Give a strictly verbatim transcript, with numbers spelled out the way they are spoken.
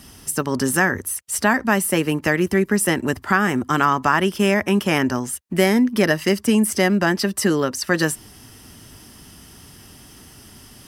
desserts. Start by saving thirty-three percent with Prime on all body care and candles. Then get a fifteen stem bunch of tulips for just